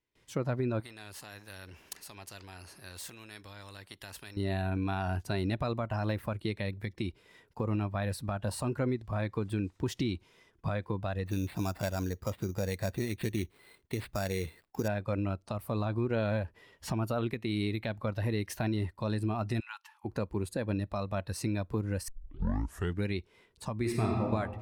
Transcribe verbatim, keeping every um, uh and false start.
श्रोताबिन्द किन सायद समाचारमा सुन्नु नै भयो होला कि टास्मानियामा चाहिँ नेपालबाट हालै फर्किएका एक व्यक्ति कोरोना भाइरसबाट सङ्क्रमित भएको जुन पुष्टि भएको बारे जुन समाचार हामीले प्रस्तुत गरेका थियौँ, एकचोटि त्यसबारे कुरा गर्नतर्फ लागु र समाचार अलिकति रिक्याप गर्दाखेरि एक स्थानीय कलेजमा अध्ययनरत उक्त पुरुष चाहिँ अब नेपालबाट सिङ्गापुर र फेब्रुअरी छब्बिसमा होबार्ट